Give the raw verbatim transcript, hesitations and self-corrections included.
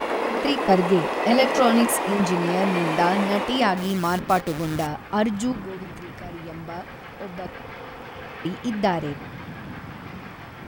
ಪಾಟ್ರಿಕ್ Kharge electronics engineer ನಿಂದ ನಟಿಯಾಗಿ ಮಾರ್ಪಾಟುಗೊಂಡ ಅರ್ಜು ಗೋವಿತ್ರಿಕರ್ ಎಂಬ ಒಬ್ಬ ಇದ್ದಾರೆ.